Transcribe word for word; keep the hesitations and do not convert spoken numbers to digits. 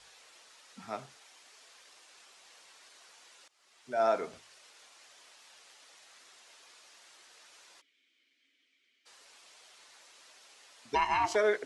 Ajá, claro. De- y sabe-